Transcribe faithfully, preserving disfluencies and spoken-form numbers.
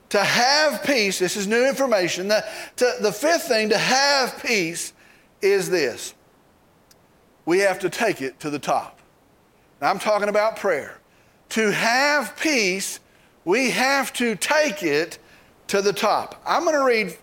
To have peace, this is new information. The, to, the fifth thing to have peace is this. We have to take it to the top. Now, I'm talking about prayer. To have peace, we have to take it to the top. I'm going to read